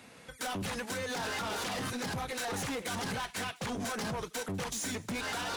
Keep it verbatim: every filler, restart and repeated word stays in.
Flop in the red light, uh, in the parking lot, stick. I'm a black cock, two hundred, motherfucker, don't you see the big light?